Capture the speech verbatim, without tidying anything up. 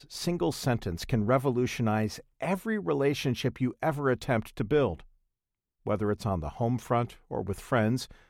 single sentence can revolutionize every relationship you ever attempt to build. Whether it's on the home front or with friends,